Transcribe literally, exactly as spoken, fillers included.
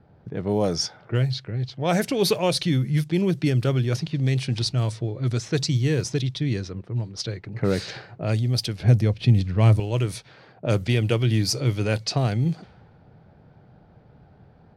It ever was. Great, great. Well, I have to also ask you, you've been with B M W, I think you've mentioned just now, for over thirty years, thirty-two years, if I'm not mistaken. Correct. Uh, you must have had the opportunity to drive a lot of uh, B M Ws over that time.